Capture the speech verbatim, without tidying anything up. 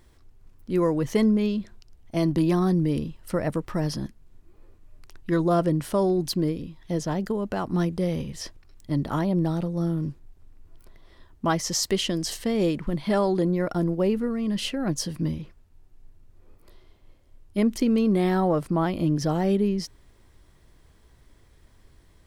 You are within me and beyond me, forever present. Your love enfolds me as I go about my days, and I am not alone. My suspicions fade when held in your unwavering assurance of me. Empty me now of my anxieties